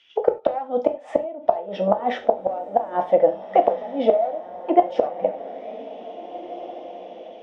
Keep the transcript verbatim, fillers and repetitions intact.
o que o torna o terceiro país mais povoado da África, depois da Nigéria e da Etiópia.